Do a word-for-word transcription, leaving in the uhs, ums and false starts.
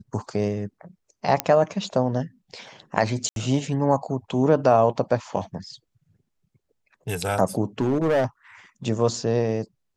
porque é aquela questão, né? A gente vive numa cultura da alta performance. A Exato. cultura de você.